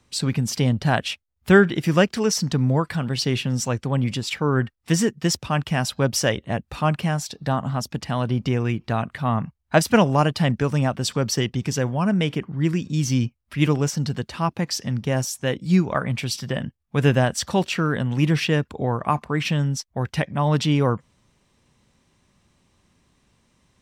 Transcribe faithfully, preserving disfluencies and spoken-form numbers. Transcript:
so we can stay in touch. Third, if you'd like to listen to more conversations like the one you just heard, visit this podcast website at podcast dot hospitality daily dot com. I've spent a lot of time building out this website because I want to make it really easy for you to listen to the topics and guests that you are interested in, whether that's culture and leadership or operations or technology or